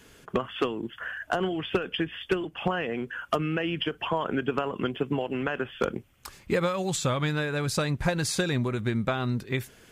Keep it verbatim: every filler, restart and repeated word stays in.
muscles, animal research is still playing a major part in the development of modern medicine. Yeah, but also, I mean, they, they were saying penicillin would have been banned if